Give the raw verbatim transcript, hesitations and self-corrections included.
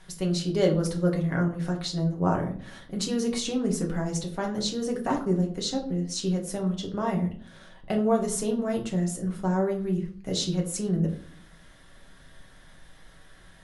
first thing she did was to look at her own reflection in the water, and she was extremely surprised to find that she was exactly like the shepherdess she had so much admired, and wore the same white dress and flowery wreath that she had seen in the